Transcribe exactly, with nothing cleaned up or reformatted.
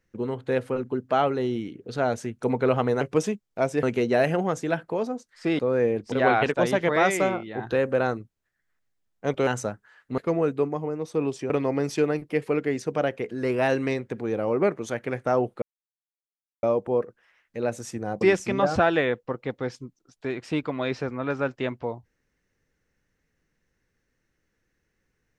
alguno de ustedes fue el culpable y, o sea, sí, como que los amenazan. Pues sí, así es, que ya dejemos así las cosas. Sí, entonces, pero ya, cualquier cosa que pasa, ustedes verán. Entonces, no es como el Don más o menos soluciona, pero no mencionan qué fue lo que hizo para que legalmente pudiera volver, pero sabes que él estaba buscado por el asesinato. Sí, es que no sale, porque pues, este, sí, como dices, no les da el tiempo.